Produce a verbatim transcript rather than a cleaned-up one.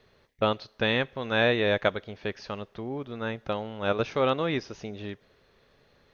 tanto tempo, né? E aí acaba que infecciona tudo, né? Então ela chorando isso, assim, de